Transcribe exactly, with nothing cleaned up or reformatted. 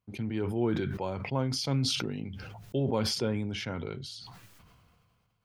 can be avoided by applying sunscreen or by staying in the shadows.